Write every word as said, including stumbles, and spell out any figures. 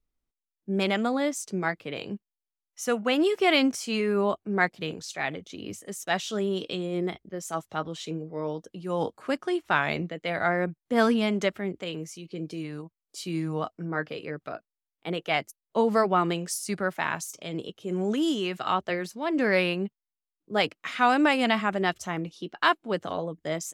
minimalist marketing. So when you get into marketing strategies, especially in the self-publishing world, you'll quickly find that there are a billion different things you can do to market your book. And it gets overwhelming super fast, and it can leave authors wondering, like, how am I going to have enough time to keep up with all of this?